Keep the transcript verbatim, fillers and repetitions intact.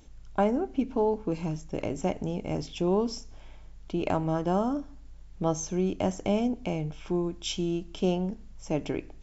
I know people who have the exact name as Jose D'Almeida Masuri S N and Foo Chee Keng Cedric